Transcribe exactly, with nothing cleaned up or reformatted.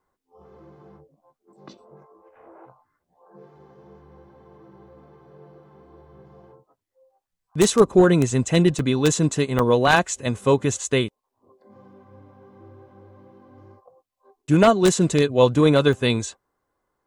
This recording is intended to be listened to in a relaxed and focused state. Do not listen to it while doing other things.